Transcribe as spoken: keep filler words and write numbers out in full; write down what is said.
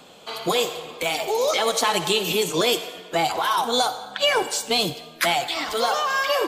With that, that will try to get his leg back. Wow. Pull up, spin back. Pull up,